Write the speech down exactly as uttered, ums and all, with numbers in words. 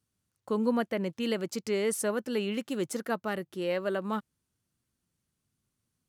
குங்குமத்த நெத்தியில வச்சுட்டு செவுத்துல இழுக்கி வச்சிருக்கா பாரு கேவலமா.